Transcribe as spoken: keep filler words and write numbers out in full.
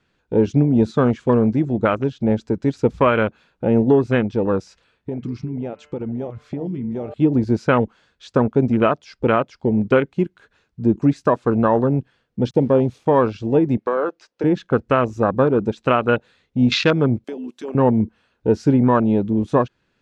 As nomeações foram divulgadas nesta terça-feira em Los Angeles. Entre os nomeados para melhor filme e melhor realização estão candidatos esperados como Dunkirk, de Christopher Nolan, mas também foge Lady Bird, Três Cartazes à Beira da Estrada e Chama-me pelo Teu Nome. A cerimónia dos Oscars